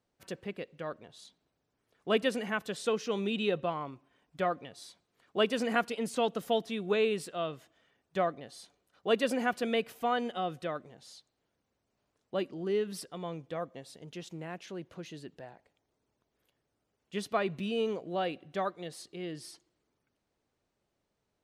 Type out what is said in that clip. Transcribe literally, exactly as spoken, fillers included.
to picket darkness. Light doesn't have to social media bomb darkness. Light doesn't have to insult the faulty ways of darkness. Light doesn't have to make fun of darkness. Light lives among darkness and just naturally pushes it back. Just by being light, darkness is